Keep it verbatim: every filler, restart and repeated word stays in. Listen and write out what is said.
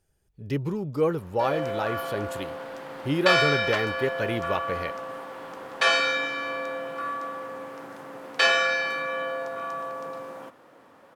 Dibrugarh wild life sanctuary Hirakud dam کے قریب واقع ہے۔